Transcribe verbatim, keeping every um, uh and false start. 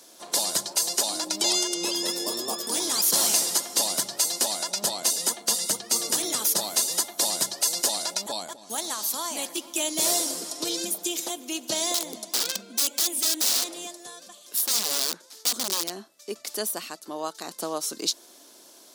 اكتسحت مواقع التواصل الاجتماعي